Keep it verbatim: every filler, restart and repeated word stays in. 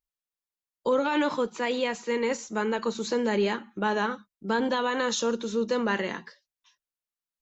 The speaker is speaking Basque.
Organo-jotzailea zenez bandako zuzendaria, bada, banda bana sortu zuten barreak.